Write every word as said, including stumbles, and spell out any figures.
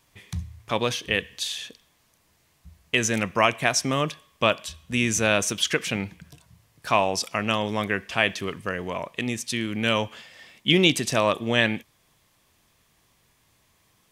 publish, it is in a broadcast mode, but these uh, subscription calls are no longer tied to it very well. It needs to know, you need to tell it when